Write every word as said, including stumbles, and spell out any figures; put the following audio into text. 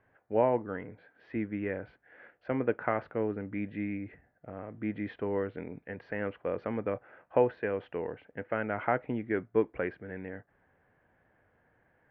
Walgreens, C V S, some of the Costco's and B G uh, B G stores and, and Sam's Club, some of the wholesale stores, and find out how can you get book placement in there.